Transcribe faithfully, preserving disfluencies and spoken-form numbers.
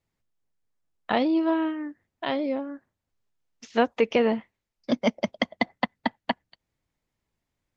ايوه، ايوه، بالظبط كده.